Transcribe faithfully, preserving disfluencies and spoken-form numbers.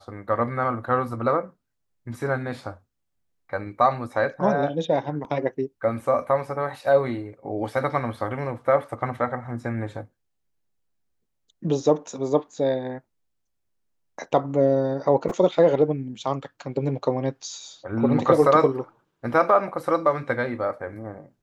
عشان جربنا نعمل مكرونه رز بلبن. نسينا النشا. كان طعمه اه لا، ساعتها مش اهم حاجه فيه. كان ص- طعمه ساعتها وحش قوي، وساعتها كنا مستغربين وبتاع، افتكرنا في الاخر احنا نسينا النشا. بالظبط بالظبط. آه، طب آه، هو كان فاضل حاجه غالبا مش عندك، كان ضمن المكونات. ولا انت كده قلت المكسرات. كله؟ انت بقى المكسرات بقى وانت جاي بقى فاهمني يعني.